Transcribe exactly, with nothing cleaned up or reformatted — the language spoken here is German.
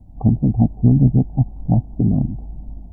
Konzentration der Wirtschaftskraft genannt.